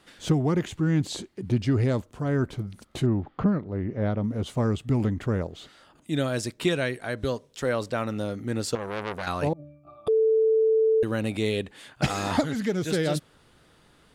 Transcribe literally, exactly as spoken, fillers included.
So what experience did you have prior to to currently, Adam, as far as building trails? You know, as a kid, I, I built trails down in the Minnesota River Valley. Oh. Renegade. Uh, I was going to say... Just,